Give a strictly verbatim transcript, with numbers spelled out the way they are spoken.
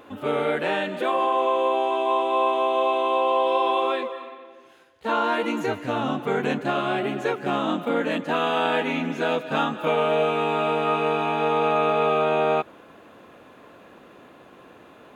comfort and joy. Tidings of comfort and tidings of comfort and tidings of comfort.